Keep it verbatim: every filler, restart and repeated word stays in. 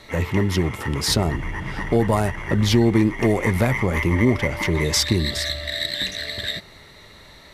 they can absorb from the sun, or by absorbing or evaporating water through their skins.